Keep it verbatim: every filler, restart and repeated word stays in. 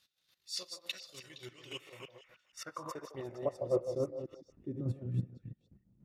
cent vingt-quatre rue de l'Audrefort, cinquante-sept mille trois cent vingt-cinq Étain-sur-Vie